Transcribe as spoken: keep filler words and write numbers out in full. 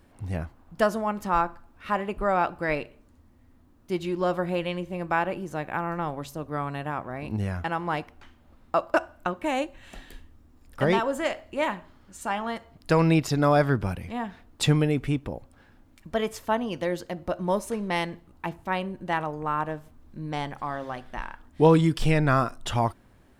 Yeah. Doesn't want to talk. How did it grow out? Great. Did you love or hate anything about it? He's like, I don't know. We're still growing it out, right? Yeah. And I'm like, oh, okay. Great. And that was it. Yeah. Silent. Don't need to know everybody. Yeah. Too many people. But it's funny. There's, but mostly men. I find that a lot of men are like that. Well, you cannot talk